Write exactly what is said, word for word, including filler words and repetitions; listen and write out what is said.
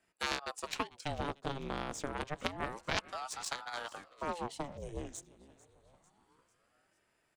It's a treat to welcome uh, Sir Roger Federer. Fantastic, say no. Thank you, certainly is.